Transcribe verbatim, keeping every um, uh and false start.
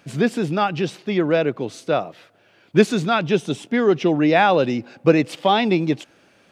This is not just theoretical stuff. This is not just a spiritual reality, but it's finding its